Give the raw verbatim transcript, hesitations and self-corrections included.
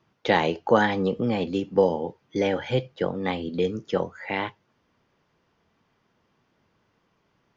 Trải qua những ngày đi bộ leo hết chỗ này đến chỗ khác